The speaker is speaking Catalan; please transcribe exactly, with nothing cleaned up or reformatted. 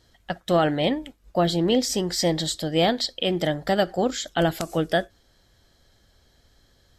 Actualment, quasi mil cinc-cents estudiants entren cada curs a la facultat.